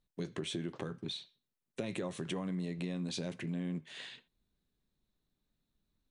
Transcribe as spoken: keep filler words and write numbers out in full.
with Pursuit of Purpose. Thank y'all for joining me again this afternoon.